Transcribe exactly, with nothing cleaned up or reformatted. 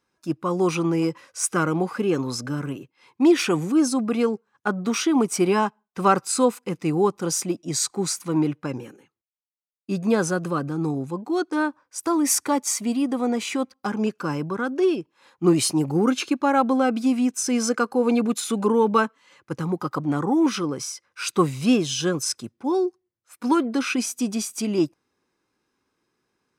положенные старому хрену с горы, Миша вызубрил, от души матеря творцов этой отрасли искусства Мельпомены. И дня за два до Нового года стал искать Свиридова насчет армяка и бороды, ну и Снегурочке пора было объявиться из-за какого-нибудь сугроба, потому как обнаружилось, что весь женский пол, вплоть до шестидесяти лет,